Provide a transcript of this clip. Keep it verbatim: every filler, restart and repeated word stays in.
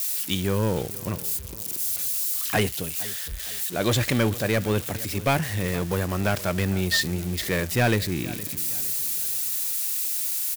Y yo, bueno, ahí estoy. La cosa es que me gustaría poder participar. Eh, os voy a mandar también mis, mis, mis credenciales y...